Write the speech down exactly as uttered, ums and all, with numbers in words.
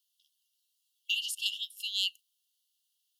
I just can't help feeling